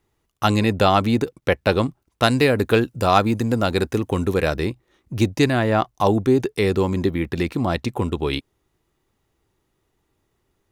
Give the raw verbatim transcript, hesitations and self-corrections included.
അങ്ങനെ ദാവീദ് പെട്ടകം തന്റെ അടുക്കൽ ദാവീദിന്റെ നഗരത്തിൽ കൊണ്ടുവരാതെ ഗിത്യനായ ഔബേദ് ഏദോമിന്റെ വീട്ടിലേക്ക് മാറ്റി കൊണ്ടുപോയി.